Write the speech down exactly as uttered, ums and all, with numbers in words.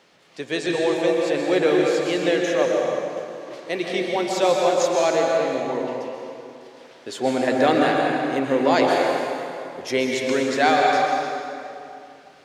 to visit orphans and widows in their trouble, and to keep oneself unspotted from the world. This woman had done that in her life. James brings out